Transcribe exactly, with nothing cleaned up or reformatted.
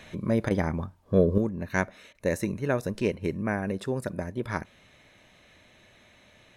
ไม่พยายามโหหุ้นนะครับแต่สิ่งที่เราสังเกตเห็นมาในช่วงสัปดาห์ที่ผ่าน